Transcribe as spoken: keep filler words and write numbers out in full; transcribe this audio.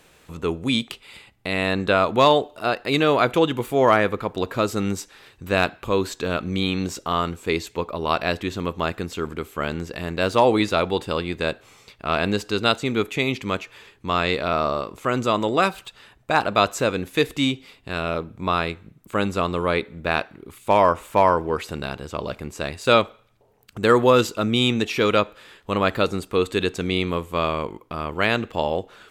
of the week. And, uh, well, uh, you know, I've told you before, I have a couple of cousins that post uh, memes on Facebook a lot, as do some of my conservative friends. And as always, I will tell you that, uh, and this does not seem to have changed much, my uh, friends on the left bat about seven fifty. Uh, my friends on the right bat far, far worse than that, is all I can say. So there was a meme that showed up, one of my cousins posted. It's a meme of uh, uh, Rand Paul